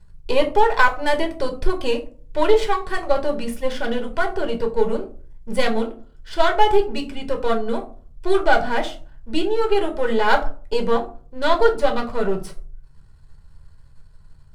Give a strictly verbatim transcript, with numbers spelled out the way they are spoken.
এরপর আপনাদের তথ্যকে পরিসংখ্যানগত বিশ্লেষণে রূপান্তরিত করুন, যেমন সর্বাধিক বিক্রিত পণ্য, পূর্বাভাস, বিনিয়োগের ওপর লাভ এবং নগদ জমা খরচ।